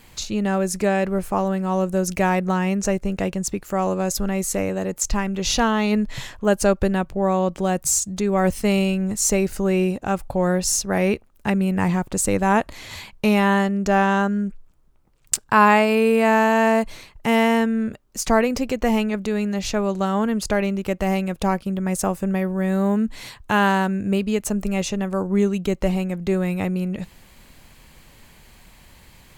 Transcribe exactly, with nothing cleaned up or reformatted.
you know, is good. We're following all of those guidelines. I think I can speak for all of us when I say that it's time to shine. Let's open up world. Let's do our thing safely, of course, right? I mean, I have to say that. And um, I uh, am starting to get the hang of doing the show alone. I'm starting to get the hang of talking to myself in my room. Um, maybe it's something I should never really get the hang of doing. I mean,